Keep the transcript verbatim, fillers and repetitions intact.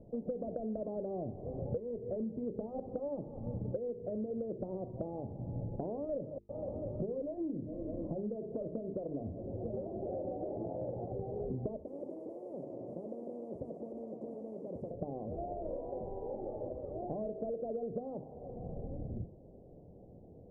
से बटन दबाना, एक एमपी साहब का, एक एमएलए साहब का, और पोलिंग हंड्रेड परसेंट करना। बता देना हमारा ऐसा पोलिंग कोई नहीं कर सकता। और कल का जलसा